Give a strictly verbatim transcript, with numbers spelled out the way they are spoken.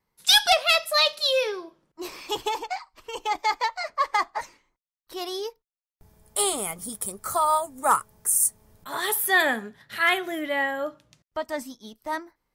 Stupid heads like you! Kitty? And he can call rocks. Awesome! Hi, Ludo. But does he eat them?